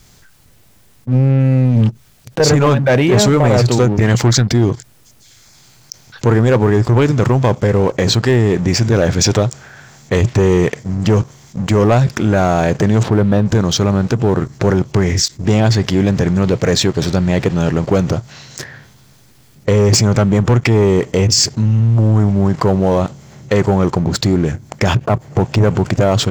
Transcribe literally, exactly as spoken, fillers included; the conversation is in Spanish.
Mm, te sí, recomendaría no, eso que me dices tu... tiene full sentido. Porque mira, porque disculpa que te interrumpa, pero eso que dices de la F Z, este, yo, yo la, la he tenido full en mente, no solamente por, por el pues bien asequible en términos de precio, que eso también hay que tenerlo en cuenta, eh, sino también porque es muy muy cómoda eh, con el combustible, gasta poquita poquita gasolina.